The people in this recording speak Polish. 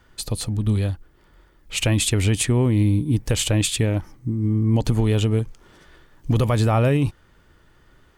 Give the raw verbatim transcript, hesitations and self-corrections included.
jest to, co buduje szczęście w życiu i, i te szczęście motywuje, żeby budować dalej.